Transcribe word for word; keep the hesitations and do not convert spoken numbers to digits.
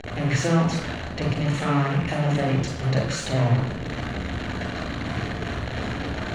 Exalt, dignify, elevate and extol.